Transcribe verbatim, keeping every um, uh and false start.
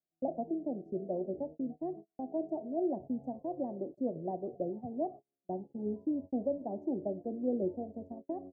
lại có tinh thần chiến đấu với các team khác, và quan trọng nhất là khi Trang Pháp làm đội trưởng là đội đấy hay nhất. Đáng chú ý khi Phù Vân giáo chủ dành cơn mưa lời khen cho Trang Pháp,